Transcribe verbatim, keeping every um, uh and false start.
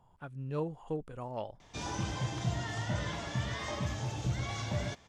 I have no hope at all.